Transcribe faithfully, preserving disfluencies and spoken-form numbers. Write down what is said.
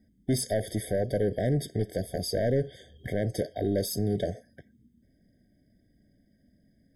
Bis auf die vordere Wand mit der Fassade brannte alles nieder.